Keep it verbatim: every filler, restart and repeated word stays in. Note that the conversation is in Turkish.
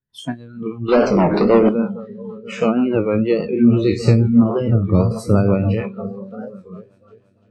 Fener'in durumu zaten ortada. Şu an yine bence önümüzdeki senenin adayı Galatasaray bence.